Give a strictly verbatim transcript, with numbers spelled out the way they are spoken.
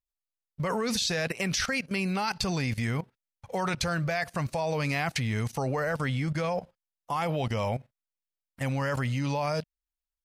But Ruth said, "Entreat me not to leave you or to turn back from following after you, for wherever you go, I will go, and wherever you lodge,